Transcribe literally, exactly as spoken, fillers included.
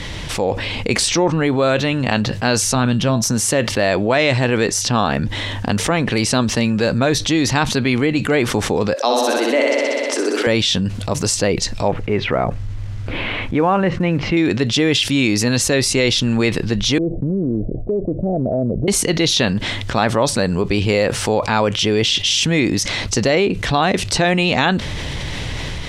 For extraordinary wording, and as Simon Johnson said there, way ahead of its time, and frankly something that most Jews have to be really grateful for, that ultimately led to the creation of the State of Israel. You are listening to The Jewish Views in association with The Jewish News. Still to come on this edition, Clive Roslin will be here for our Jewish Schmooze. Today, Clive, Tony and...